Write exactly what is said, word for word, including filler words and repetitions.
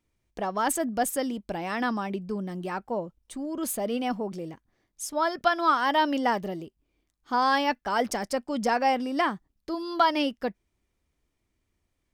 ಪ್ರವಾಸದ್ ಬಸ್ಸಲ್ಲಿ ಪ್ರಯಾಣ ಮಾಡಿದ್ದು ನಂಗ್ಯಾಕೋ ಚೂರೂ ಸರಿನೇ ಹೋಗ್ಲಿಲ್ಲ, ಸ್ವಲ್ಪನೂ ಆರಾಮಿಲ್ಲ ಅದ್ರಲ್ಲಿ. ಹಾಯಾಗ್ ಕಾಲ್ ಚಾಚಕ್ಕೂ ಜಾಗ ಇರ್ಲಿಲ್ಲ, ತುಂಬಾನೇ ಇಕ್ಕಟ್ಟು.